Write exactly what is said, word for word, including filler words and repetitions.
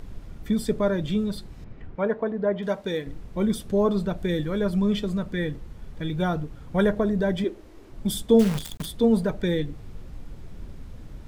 Fios separadinhos. Olha a qualidade da pele. Olha os poros da pele. Olha as manchas na pele. Tá ligado? Olha a qualidade, os tons, os tons da pele.